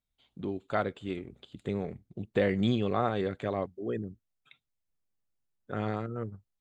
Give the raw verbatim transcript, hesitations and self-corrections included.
Do cara que, que tem um, um terninho lá e aquela boina. Ah,